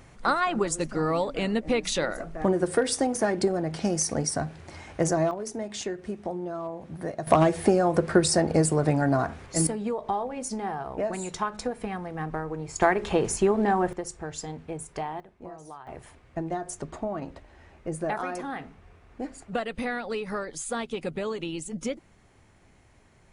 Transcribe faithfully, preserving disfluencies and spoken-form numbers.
I was the girl in the picture. One of the first things I do in a case, Lisa, is I always make sure people know that if I feel the person is living or not. And so you'll always know, yes, when you talk to a family member, when you start a case, you'll know if this person is dead or yes. alive. And that's the point, is that every I, time. Yes. But apparently her psychic abilities did